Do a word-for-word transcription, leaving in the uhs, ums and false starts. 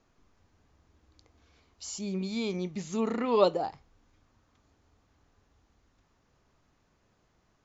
в семье не без урода